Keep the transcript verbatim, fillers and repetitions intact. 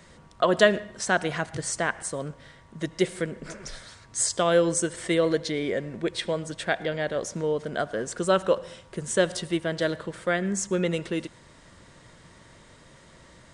Oh, I don't sadly have the stats on the different styles of theology and which ones attract young adults more than others, because I've got conservative evangelical friends, women included,